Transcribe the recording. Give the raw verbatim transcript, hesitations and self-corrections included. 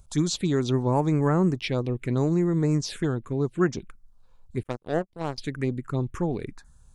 Two spheres revolving around each other can only remain spherical if rigid. If at all plastic, they become prolate.